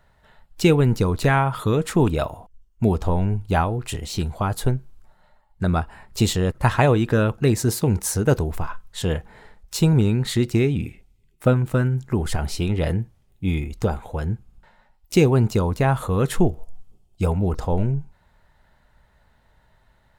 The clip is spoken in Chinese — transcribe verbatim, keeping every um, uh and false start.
借问酒家何处有？牧童遥指杏花村。那么其实它还有一个类似宋词的读法，是清明时节雨，纷纷路上行人欲断魂。借问酒家何处有牧童？